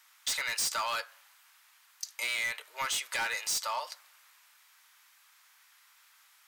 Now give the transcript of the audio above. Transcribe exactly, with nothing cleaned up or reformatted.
just going to install it. And once you've got it installed,